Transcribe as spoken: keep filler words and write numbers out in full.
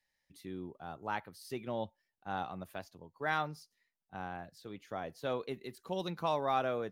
to uh, lack of signal uh, on the festival grounds. Uh, so we tried. So it, it's cold in Colorado. It's